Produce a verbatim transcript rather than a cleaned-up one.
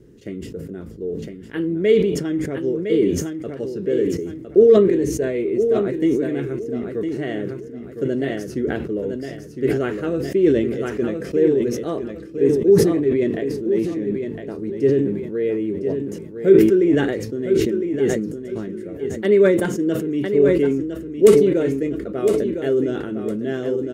change the FNAF lore, change, and maybe time travel maybe is time travel a possibility. Is All I'm going to say is All that I think we're going to have to be prepared for the next two epilogues, because I have a feeling it's going to clear all this up, but it's also going to be an explanation that we didn't really want. Hopefully that explanation isn't time travel. Anyway, that's enough of me talking. What do you guys think about Eleanor and Ronell?